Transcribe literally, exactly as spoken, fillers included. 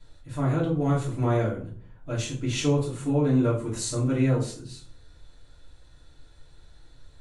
If I had a wife of my own, I should be sure to fall in love with somebody else's.